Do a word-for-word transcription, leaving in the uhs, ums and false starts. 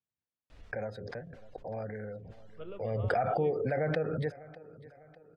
करा सकता है। और, और आपको लगातार